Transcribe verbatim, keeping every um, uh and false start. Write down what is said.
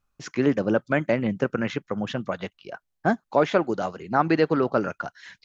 Skill development and entrepreneurship promotion project किया। हाँ, कौशल गोदावरी नाम भी देखो लोकल रखा।